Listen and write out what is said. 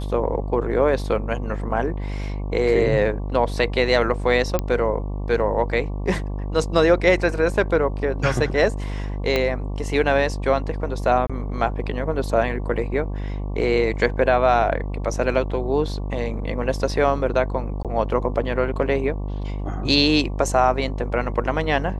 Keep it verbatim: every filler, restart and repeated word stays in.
esto ocurrió, esto no es normal. Sí. Eh, no sé qué diablo fue eso, pero, pero ok. No, no digo que es extraterrestre, pero que no sé qué es. Eh, que sí, una vez, yo antes cuando estaba más pequeño, cuando estaba en el colegio, eh, yo esperaba que pasara el autobús en, en una estación, ¿verdad? Con, con otro compañero del colegio. Ajá. Y pasaba bien temprano por la mañana